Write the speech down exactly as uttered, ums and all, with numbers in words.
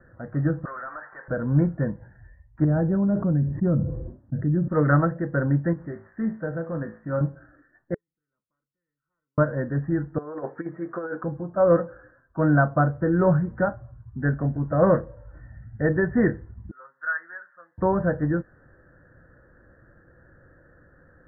aquellos programas que permiten que haya una conexión, aquellos programas que permiten que exista esa conexión, es decir, todo lo físico del computador con la parte lógica del computador. Es decir, los drivers son todos aquellos